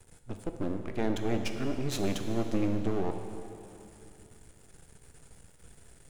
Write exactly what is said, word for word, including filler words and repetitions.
The footman began to edge uneasily toward the inn door.